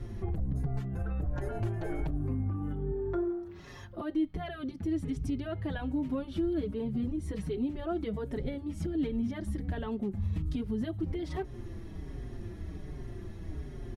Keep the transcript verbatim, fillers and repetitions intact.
Auditeurs et auditrices du studio Kalangu, bonjour et bienvenue sur ce numéro de votre émission Le Niger sur Kalangu, que vous écoutez chaque